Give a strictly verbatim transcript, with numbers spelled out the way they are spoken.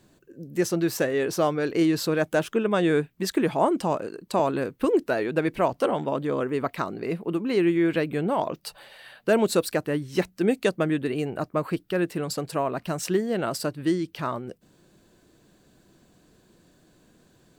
det som du säger, Samuel, är ju så rätt. Där skulle man ju, vi skulle ju ha en ta, talpunkt där ju, där vi pratar om vad gör vi, vad kan vi? Och då blir det ju regionalt. Däremot så uppskattar jag jättemycket att man bjuder in, att man skickar det till de centrala kanslierna så att vi kan